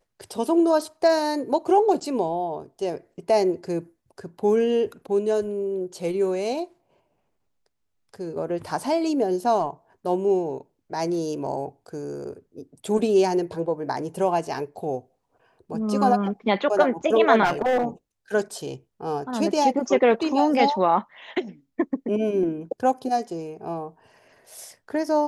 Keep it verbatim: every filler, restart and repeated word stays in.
그 저속노화 식단 뭐 그런 거지 뭐. 이제 일단 그 그 볼 본연 재료에 그거를 다 살리면서 너무 많이 뭐 그 조리하는 방법을 많이 들어가지 않고 뭐 찌거나 음, 그냥 굽거나 조금 뭐 그런 찌기만 거 하고. 말고 그렇지. 어, 아, 근데 최대한 그걸 지글지글 구운 게 줄이면서 좋아. 음, 그렇긴 하지. 어. 그래서